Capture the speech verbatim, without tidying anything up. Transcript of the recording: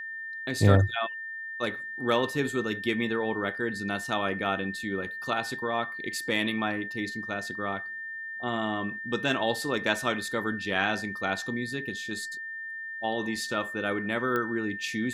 I Yeah. started out like relatives would like give me their old records, and that's how I got into like classic rock, expanding my taste in classic rock. Um, but then also like that's how I discovered jazz and classical music. It's just all of these stuff that I would never really choose